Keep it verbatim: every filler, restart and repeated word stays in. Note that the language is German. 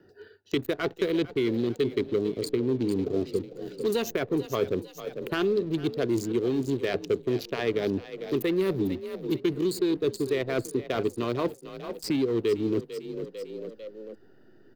steht für aktuelle Themen und Entwicklungen aus der Immobilienbranche. Unser Schwerpunkt heute: Kann Digitalisierung die Wertschöpfung steigern? Und wenn ja, wie? Ich begrüße dazu sehr herzlich David Neuhaus, C E O der Linux.